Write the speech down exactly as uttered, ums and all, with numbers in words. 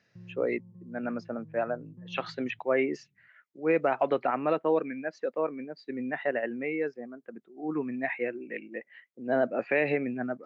شوية إن أنا مثلًا فعلًا شخص مش كويس، وباقعد عمّال أطوّر من نفسي، أطوّر من نفسي من الناحية العلمية زي ما أنت بتقول، ومن الناحية ال ال إن أنا أبقى فاهم، إن أنا أبقى